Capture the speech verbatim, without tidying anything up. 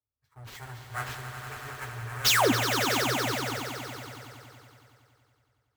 Funciona.